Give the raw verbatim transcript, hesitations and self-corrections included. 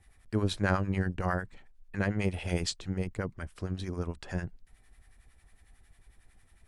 It was now near dark, and I made haste to make up my flimsy little tent.